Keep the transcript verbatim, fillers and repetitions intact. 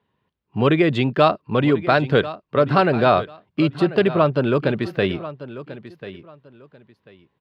మొరిగే జింక మరియు పాంథర్ ప్రధానంగా ఈ చిత్తడి ప్రాంతంలో కనిపిస్తాయి.